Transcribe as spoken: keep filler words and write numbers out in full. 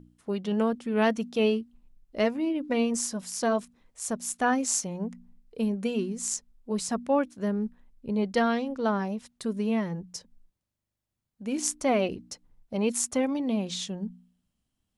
if we do not eradicate every remains of self-subsisting in these, we support them in a dying life to the end. This state and its termination